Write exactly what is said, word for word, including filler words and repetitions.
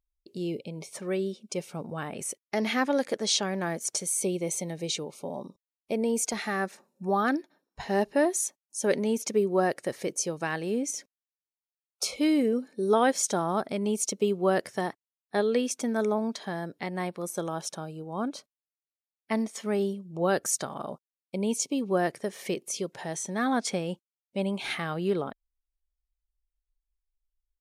you in three different ways. And have a look at the show notes to see this in a visual form. It needs to have one, purpose, so it needs to be work that fits your values. Two, lifestyle, it needs to be work that, at least in the long term, enables the lifestyle you want. And three, work style, it needs to be work that fits your personality, meaning how you like.